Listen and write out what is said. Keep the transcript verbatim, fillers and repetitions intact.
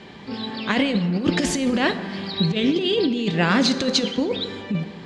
అరే మూర్ఖసేవుడా, వెళ్ళి నీ రాజుతో చెప్పు,